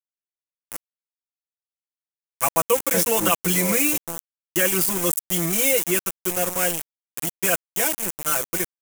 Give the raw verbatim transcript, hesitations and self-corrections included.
А потом пришло, да, блины, я лежу на спине, и это все нормально. Ребят, я не знаю, блин,